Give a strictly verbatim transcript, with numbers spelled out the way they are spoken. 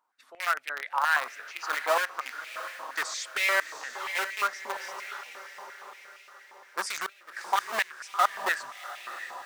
before our very eyes, that she's going to go from despair and hopelessness to hope. This is really the climax of this book.